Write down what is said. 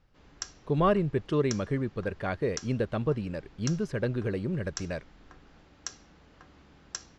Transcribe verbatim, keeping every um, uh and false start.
குமாரின் பெற்றோரை மகிழ்விப்பதற்காக இந்த தம்பதியினர் இந்து சடங்குகளையும் நடத்தினர்.